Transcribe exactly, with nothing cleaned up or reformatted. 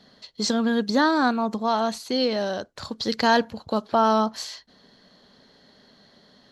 J'aimerais bien un endroit assez euh, tropical, pourquoi pas